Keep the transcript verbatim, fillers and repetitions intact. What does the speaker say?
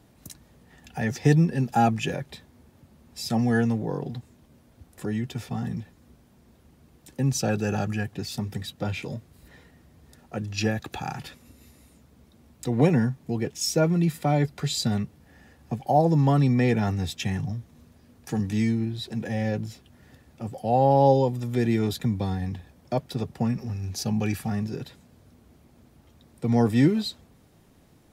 I have hidden an object somewhere in the world for you to find. Inside that object is something special. A jackpot. The winner will get seventy-five percent of all the money made on this channel from views and ads of all of the videos combined up to the point when somebody finds it. The more views,